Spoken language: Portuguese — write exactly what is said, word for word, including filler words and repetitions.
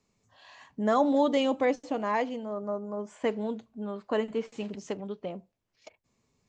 Não mudem o personagem no, no, no segundo, nos quarenta e cinco do segundo tempo.